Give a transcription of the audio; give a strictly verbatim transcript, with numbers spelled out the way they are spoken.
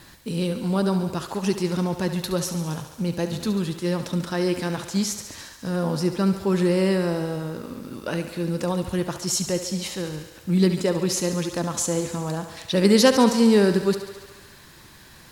Et moi, dans mon parcours, j'étais vraiment pas du tout à cet endroit-là. Mais pas du tout. J'étais en train de travailler avec un artiste. Euh, on faisait plein de projets, euh, avec notamment des projets participatifs. Euh, lui, il habitait à Bruxelles, moi j'étais à Marseille. Enfin voilà. J'avais déjà tenté de poster.